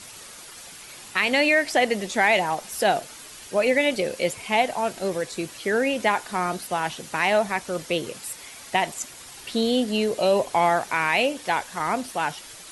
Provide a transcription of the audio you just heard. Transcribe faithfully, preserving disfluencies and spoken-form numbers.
I know you're excited to try it out. So what you're going to do is head on over to puori.com slash biohackerbabes. That's P U O R I dot com slash